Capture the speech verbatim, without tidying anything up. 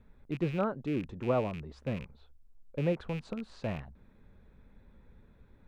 It does not do to dwell on these things. It makes one so sad.